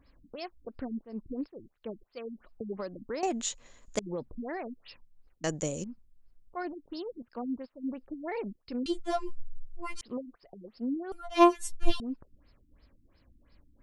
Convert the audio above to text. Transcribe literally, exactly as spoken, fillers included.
If the prince and princess get safe over the bridge, they will perish, said they, for the king is going to send a carriage to meet them, which looks as new as paint.